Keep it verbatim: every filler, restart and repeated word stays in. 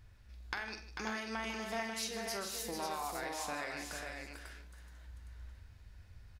I'm, my, my inventions are flawed, I think.